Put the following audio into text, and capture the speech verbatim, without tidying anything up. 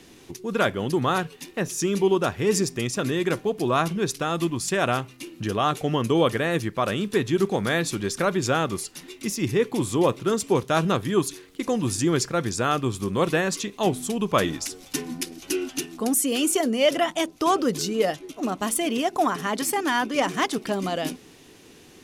O dragão do mar é símbolo da resistência negra popular no estado do Ceará. De lá, comandou a greve para impedir o comércio de escravizados e se recusou a transportar navios que conduziam escravizados do Nordeste ao sul do país. Consciência Negra é todo dia. Uma parceria com a Rádio Senado e a Rádio Câmara.